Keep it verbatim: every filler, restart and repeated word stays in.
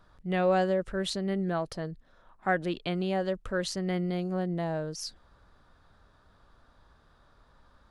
No other person in Milton, hardly any other person in England knows.